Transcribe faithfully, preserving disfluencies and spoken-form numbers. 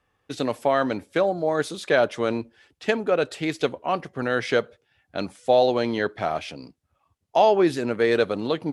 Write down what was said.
On a farm in Fillmore, Saskatchewan, Tim got a taste of entrepreneurship and following your passion. Always innovative and looking